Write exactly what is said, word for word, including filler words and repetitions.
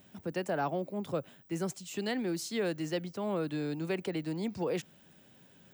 peut-être à la rencontre des institutionnels, mais aussi euh, des habitants euh, de Nouvelle-Calédonie pour échanger